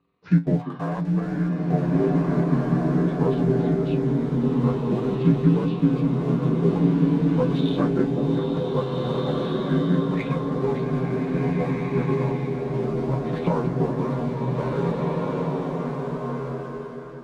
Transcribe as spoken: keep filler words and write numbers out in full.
People have made expressive speech, articulate speech, but the second one is eighty percent of those people want to give it up. I'm starting to